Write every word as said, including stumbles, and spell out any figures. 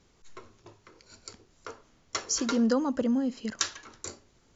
сидим дома прямой эфир